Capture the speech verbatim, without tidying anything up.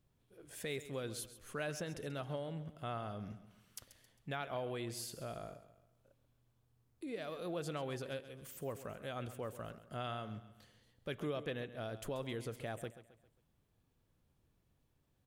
faith was present in the home. Um, not always, uh, yeah, it wasn't always a forefront on the forefront. Um, but grew up in it. Uh, Twelve years of Catholic